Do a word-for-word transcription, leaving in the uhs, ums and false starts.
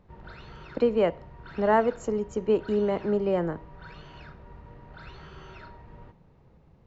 привет, нравится ли тебе имя милена